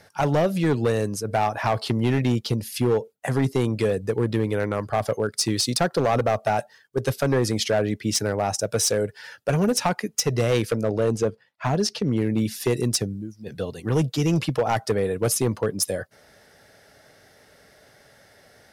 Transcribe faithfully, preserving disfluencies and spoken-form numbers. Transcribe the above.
I love your lens about how community can fuel everything good that we're doing in our nonprofit work too. So you talked a lot about that with the fundraising strategy piece in our last episode, but I want to talk today from the lens of how does community fit into movement building, really getting people activated? What's the importance there?